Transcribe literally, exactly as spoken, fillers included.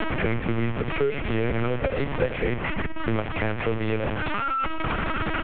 going to be the first year in over eight decades we must cancel the event.